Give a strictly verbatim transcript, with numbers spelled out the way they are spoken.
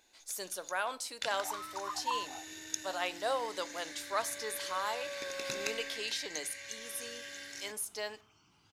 since around two thousand fourteen, but I know that when trust is high, communication is easy, instant,